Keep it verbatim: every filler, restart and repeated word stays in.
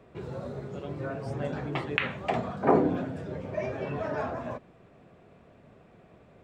Parang style naging sa'yo.